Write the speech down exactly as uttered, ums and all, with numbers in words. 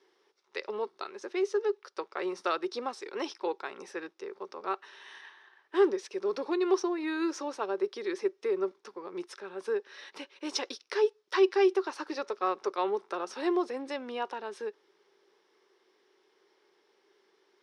って思ったんですよ。 Facebook とかインスタはできますよね、非公開にするっていうことが。なんですけどどこにもそういう操作ができる設定のとこが見つからずでえじゃあ一回大会とか削除とかとか思ったらそれも全然見当たらず